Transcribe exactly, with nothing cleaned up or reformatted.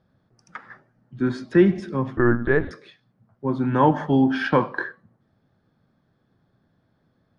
The state of her desk was an awful shock.